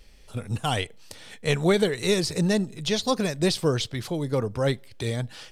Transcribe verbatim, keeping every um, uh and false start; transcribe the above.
on a night. And whether it is, and then just looking at this verse before we go to break, Dan,